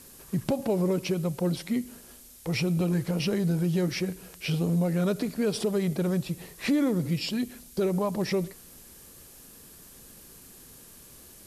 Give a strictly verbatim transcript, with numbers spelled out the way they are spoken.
I po powrocie do Polski poszedł do lekarza i dowiedział się, że to wymaga natychmiastowej interwencji chirurgicznej, która była początkiem.